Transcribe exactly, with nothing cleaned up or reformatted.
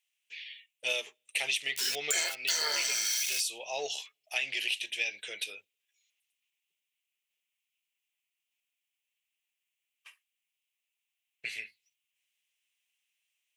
äh, kann ich mir momentan nicht vorstellen, wie das so auch eingerichtet werden könnte. Mhm.